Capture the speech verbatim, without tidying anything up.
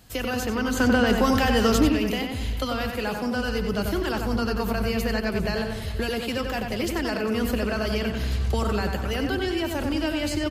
Cierra Semana Santa de Cuenca de dos mil veinte, toda vez que la Junta de Diputación de la Junta de Cofradías de la capital lo ha elegido cartelista en la reunión celebrada ayer por la tarde. Antonio Díaz Armida había sido